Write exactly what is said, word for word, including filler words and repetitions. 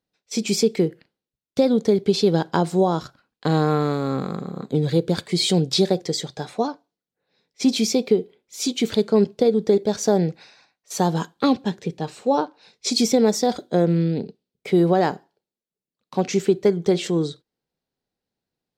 Si tu sais que tel ou tel péché va avoir un, une répercussion directe sur ta foi, si tu sais que si tu fréquentes telle ou telle personne, ça va impacter ta foi, si tu sais, ma sœur, euh, que voilà, quand tu fais telle ou telle chose,